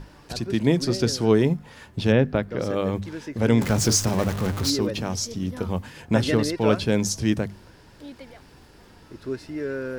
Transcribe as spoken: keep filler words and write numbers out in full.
v ty týdny, co jste svoji, že, tak uh, Verunka se stává takovou jako součástí toho našeho společenství. Tak